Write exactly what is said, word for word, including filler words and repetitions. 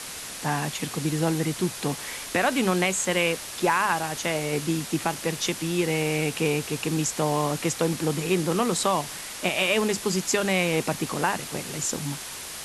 Uh, cerco di risolvere tutto, però di non essere chiara, cioè di, di far percepire che, che, che mi sto, che sto implodendo, non lo so, è, è un'esposizione particolare quella, insomma.